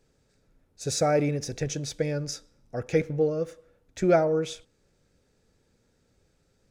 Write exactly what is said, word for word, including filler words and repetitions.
Society and its attention spans are capable of two hours